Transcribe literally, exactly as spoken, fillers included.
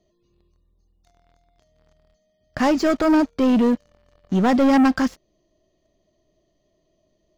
会場となっている岩出山河川